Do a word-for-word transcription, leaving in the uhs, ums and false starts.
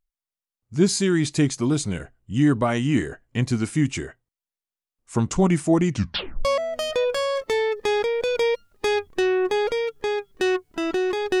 This series takes the listener, year by year, into the future. From twenty forty to